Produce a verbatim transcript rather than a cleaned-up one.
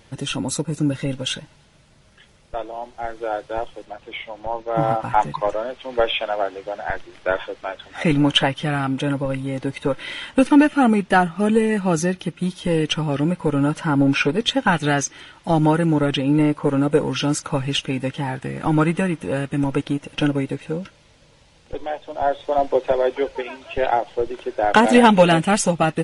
شما صبحتون بخیر باشه. سلام، عرض ادب خدمت شما و همکارانتون و شنوندگان عزیز در خدمتتون. خیلی متشکرم جناب آقای دکتر. لطفاً بفرمایید در حال حاضر که پیک چهارم کرونا تموم شده چقدر از آمار مراجعین کرونا به اورژانس کاهش پیدا کرده؟ آماری دارید به ما بگید جناب آقای دکتر؟ خدمتتون عرض کنم با توجه به این که افرادی که در قدری هم بلندتر صحبت